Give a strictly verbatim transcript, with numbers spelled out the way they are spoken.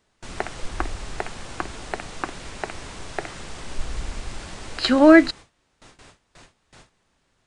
George